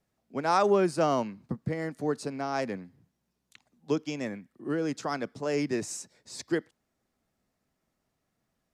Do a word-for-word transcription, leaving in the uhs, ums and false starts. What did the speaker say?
When I was um, preparing for tonight and looking and really trying to play this script,